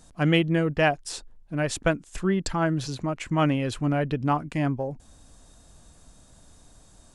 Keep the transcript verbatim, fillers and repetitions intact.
I made no debts, and I spent three times as much money as when I did not gamble.